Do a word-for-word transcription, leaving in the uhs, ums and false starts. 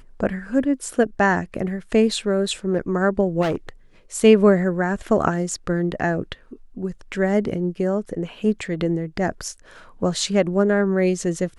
but her hood had slipped back, and her face rose from it marble white, save where her wrathful eyes burned out, with dread and guilt and hatred in their depths, while she had one arm raised as if